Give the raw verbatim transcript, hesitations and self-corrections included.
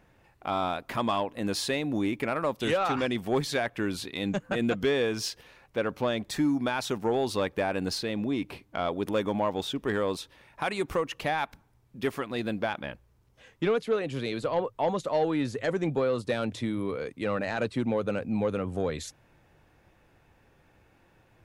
uh, come out in the same week. And I don't know if there's yeah. too many voice actors in, in the biz that are playing two massive roles like that in the same week uh, with Lego Marvel superheroes. How do you approach Cap differently than Batman? You know, what's really interesting. It was al- almost always, everything boils down to, uh, you know, an attitude more than a, more than a voice.